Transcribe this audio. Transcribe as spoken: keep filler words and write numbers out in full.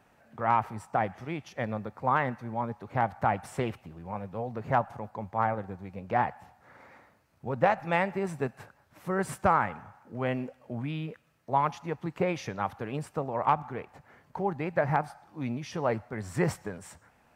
graph is type rich, and on the client, we wanted to have type safety. We wanted all the help from compiler that we can get. What that meant is that first time when we launch the application after install or upgrade, core data has to initialize persistence